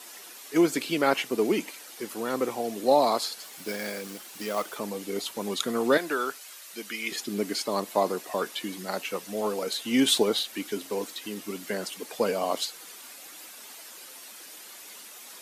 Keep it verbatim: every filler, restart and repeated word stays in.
it was the key matchup of the week. If Ram at home lost, then the outcome of this one was going to render the Beast and the Gaston Father Part two's matchup more or less useless because both teams would advance to the playoffs.